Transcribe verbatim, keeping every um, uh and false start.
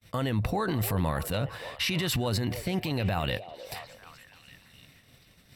unimportant for Martha. She just wasn't thinking about it.